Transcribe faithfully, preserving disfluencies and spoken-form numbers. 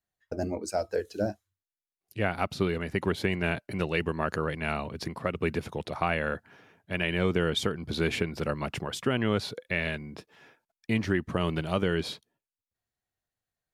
than what was out there today. Yeah, absolutely. I mean, I think we're seeing that in the labor market right now. It's incredibly difficult to hire. And I know there are certain positions that are much more strenuous and injury prone than others.